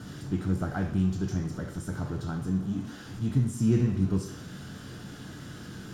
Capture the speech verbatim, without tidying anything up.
because like I've been to the trainers breakfast a couple of times, and you you can see it in people's